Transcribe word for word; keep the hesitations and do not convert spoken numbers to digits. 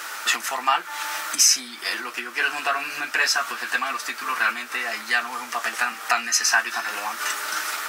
formal. Y si eh, lo que yo quiero es montar una empresa, pues el tema de los títulos realmente ahí ya no es un papel tan, tan necesario y tan relevante.